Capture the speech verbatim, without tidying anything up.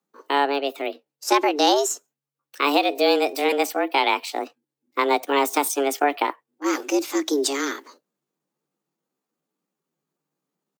Uh, maybe three. Separate days? I hit it doing it during this workout, actually. And that's when I was testing this workout. Wow, good fucking job.